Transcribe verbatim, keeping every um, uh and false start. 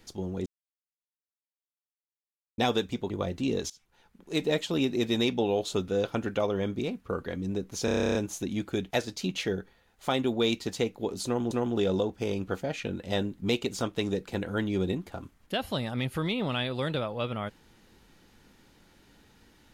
in ways. Now that people do ideas, it actually it enabled also the one hundred dollars M B A program in that the sense that you could, as a teacher, find a way to take what's normal, normally a low-paying profession and make it something that can earn you an income. Definitely. I mean, for me, when I learned about webinars,